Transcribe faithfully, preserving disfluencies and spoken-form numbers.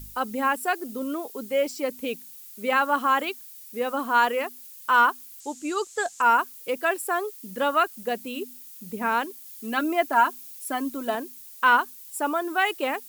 अभ्यासक दुनू उद्देश्य थिक व्यावहारिक, व्यवहार्य आ उपयुक्त आ एकर सङ्ग द्रवक गति, ध्यान, नम्यता, सन्तुलन आ समन्वय केँ